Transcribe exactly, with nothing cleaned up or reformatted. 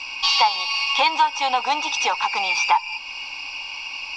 機体に建造中の軍事基地を確認した。